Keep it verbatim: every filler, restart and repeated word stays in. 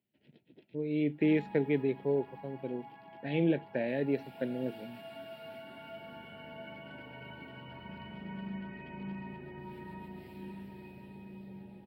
कोई तेज करके देखो, खत्म करो। टाइम लगता है यार ये सब करने में।